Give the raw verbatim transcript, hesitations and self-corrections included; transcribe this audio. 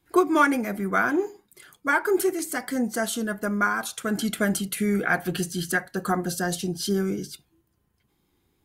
Good morning, everyone. Welcome to the second session of the March twenty twenty-two Advocacy Sector Conversation Series.